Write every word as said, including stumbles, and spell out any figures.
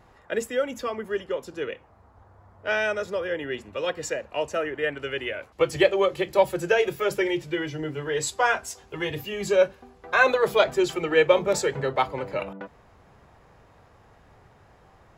And it's the only time we've really got to do it. And that's not the only reason, but like I said, I'll tell you at the end of the video. But to get the work kicked off for today, the first thing I need to do is remove the rear spats, the rear diffuser, and the reflectors from the rear bumper so it can go back on the car.